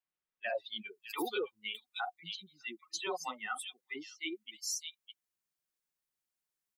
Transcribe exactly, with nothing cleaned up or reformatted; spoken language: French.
La ville d'Aubernay a utilisé plusieurs moyens pour baisser les